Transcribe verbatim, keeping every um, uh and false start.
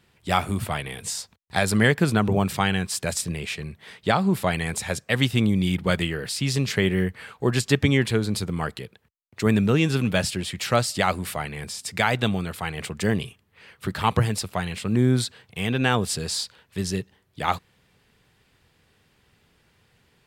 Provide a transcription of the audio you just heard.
Yahoo Finance. As America's number one finance destination, Yahoo Finance has everything you need, whether you're a seasoned trader or just dipping your toes into the market. Join the millions of investors who trust Yahoo Finance to guide them on their financial journey. For comprehensive financial news and analysis, visit Yahoo.